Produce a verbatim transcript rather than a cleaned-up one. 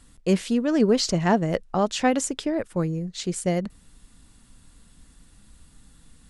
"If you really wish to have it, I'll try to secure it for you," she said.